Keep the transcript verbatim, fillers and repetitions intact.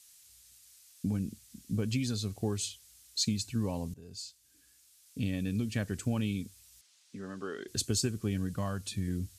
when, but Jesus, of course, sees through all of this. And in Luke chapter twenty, you remember specifically in regard to